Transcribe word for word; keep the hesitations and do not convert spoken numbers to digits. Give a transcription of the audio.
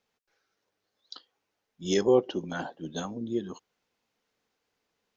یه بار تو محدودمون یه دختر